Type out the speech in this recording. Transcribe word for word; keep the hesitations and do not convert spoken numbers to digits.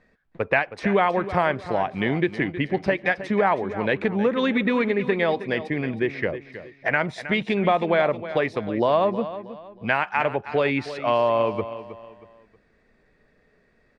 But that two-hour time slot, noon to two, people take that two hours when they could literally be doing anything else and they tune into this show. And I'm speaking, by the way, out of a place of love, not out of a place of